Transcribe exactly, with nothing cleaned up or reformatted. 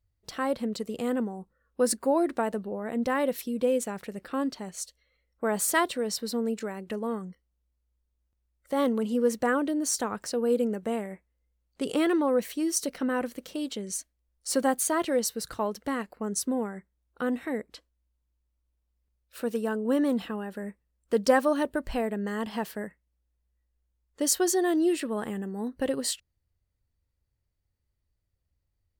tied him to the animal, was gored by the boar and died a few days after the contest, whereas Satyrus was only dragged along. Then, when he was bound in the stocks awaiting the bear, the animal refused to come out of the cages, so that Satyrus was called back once more, unhurt. For the young women, however, the devil had prepared a mad heifer. This was an unusual animal, but it was